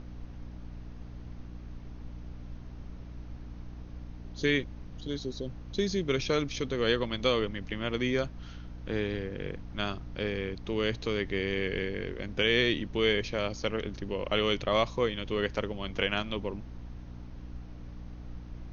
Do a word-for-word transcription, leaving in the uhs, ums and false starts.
Sí, sí, sí, sí. Sí, sí, pero ya yo te había comentado que mi primer día, eh, nada, eh, tuve esto de que eh, entré y pude ya hacer el tipo algo del trabajo y no tuve que estar como entrenando por